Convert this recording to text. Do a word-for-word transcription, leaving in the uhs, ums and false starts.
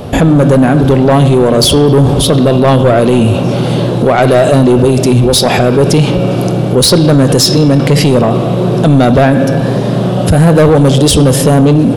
محمدا عبد الله ورسوله صلى الله عليه وعلى آل بيته وصحابته وسلم تسليما كثيرا. أما بعد، فهذا هو مجلسنا الثامن